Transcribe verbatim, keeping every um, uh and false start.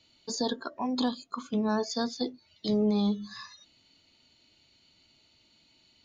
Se acerca un trágico final, se hace inevitable